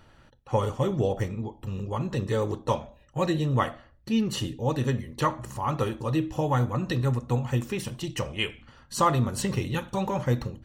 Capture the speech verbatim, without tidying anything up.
台海和平同穩定嘅活動。我哋認為堅持我哋嘅原則，反對嗰啲破壞穩定嘅活動係非常之重要。沙利文星期一剛剛係同